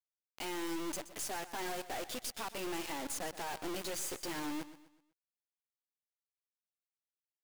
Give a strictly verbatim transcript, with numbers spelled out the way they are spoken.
And so I finally thought, it keeps popping in my head, so I thought, let me just sit down